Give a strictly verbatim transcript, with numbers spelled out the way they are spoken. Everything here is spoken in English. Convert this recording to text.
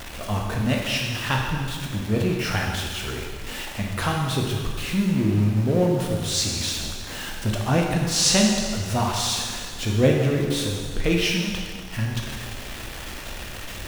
Our connection happens to be very transitory and comes at a peculiarly mournful season, that I consent thus to render it so patient and